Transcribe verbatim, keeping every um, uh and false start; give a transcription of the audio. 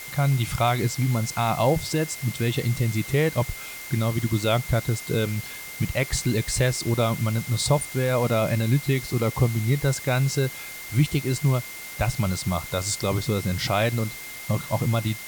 kann. Die Frage ist, wie man es A aufsetzt, mit welcher Intensität, ob, genau wie du gesagt hattest, ähm, mit Excel, Access oder man nimmt eine Software oder Analytics oder kombiniert das Ganze. Wichtig ist nur, dass man es macht. Das ist, glaube ich, so das Entscheidende und auch, auch immer die